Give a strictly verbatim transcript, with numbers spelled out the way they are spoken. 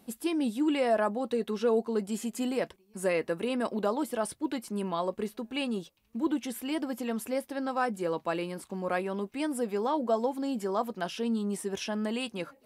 С теми Юлия работает уже около десяти лет. За это время удалось распутать немало преступлений. Будучи следователем следственного отдела по Ленинскому району Пензы, вела уголовные дела в отношении несовершеннолетних.